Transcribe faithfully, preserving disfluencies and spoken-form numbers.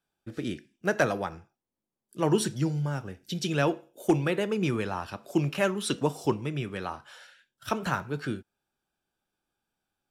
ไปอีกในแต่ละวันเรารู้สึกยุ่งมากเลยจริงๆแล้วคุณไม่ได้ไม่มีเวลาครับคุณแค่รู้สึกว่าคุณไม่มีเวลาคำถามก็คือ